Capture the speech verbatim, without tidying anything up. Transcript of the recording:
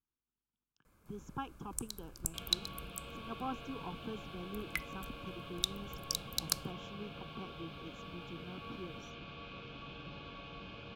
Despite topping the ranking, Singapore still offers value in some categories, especially compared with its regional peers.